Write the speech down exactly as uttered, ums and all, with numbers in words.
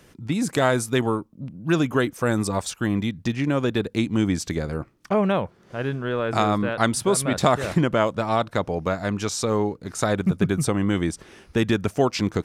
These guys, they were really great friends off screen. Did, did you know they did eight movies together? Oh, no. I didn't realize um, that I'm supposed that to be much, talking yeah. about The Odd Couple, but I'm just so excited that they did so many movies. They did The Fortune Cookie.